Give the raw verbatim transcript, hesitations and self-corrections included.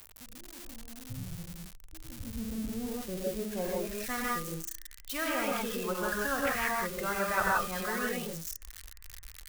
Julia and Kitty would look so attractive going about with tambourines.